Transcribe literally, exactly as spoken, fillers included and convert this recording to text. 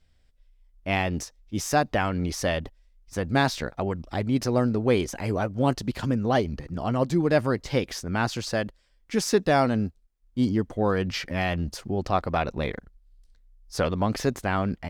And he sat down and he said, he said, Master, I would, I need to learn the ways. I, I want to become enlightened, and, and I'll do whatever it takes. The master said, just sit down and eat your porridge, and we'll talk about it later. So the monk sits down,